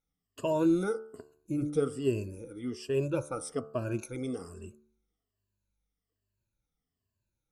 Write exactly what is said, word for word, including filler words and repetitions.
Ton interviene riuscendo a far scappare i criminali.